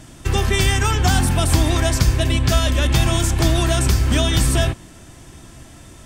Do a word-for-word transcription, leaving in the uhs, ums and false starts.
Cogieron las basuras de mi calle ayer oscuras y hoy se